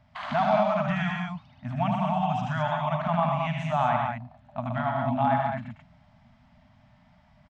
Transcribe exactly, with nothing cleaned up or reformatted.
Now what I'm going to do is once the hole is drilled, I'm going to come on the inside of the barrel with a knife